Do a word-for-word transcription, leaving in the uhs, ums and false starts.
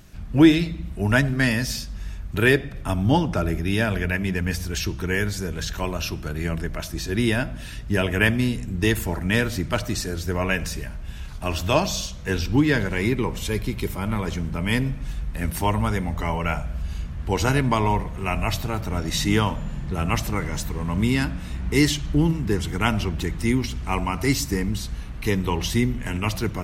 Avui, un any més, rep amb molta alegria el Gremi de Mestres Sucrers de l'Escola Superior de Pastisseria i el Gremi de Forners i Pastissers de València. Als dos els vull agrair l'obsequi que fan a l'Ajuntament en forma de mocaorà. Posar en valor la nostra tradició, la nostra gastronomia, és un dels grans objectius al mateix temps que endolcim el nostre país.